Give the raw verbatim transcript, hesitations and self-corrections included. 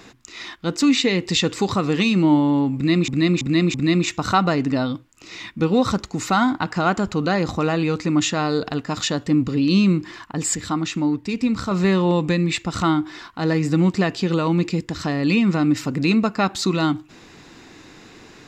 רצוי שתשתפו חברים או בני, בני, בני, בני משפחה באתגר. ברוח התקופה, הכרת התודה יכולה להיות למשל על כך שאתם בריאים, על שיחה משמעותית עם חבר או בן משפחה, על ההזדמנות להכיר לעומק את החיילים והמפקדים בקפסולה.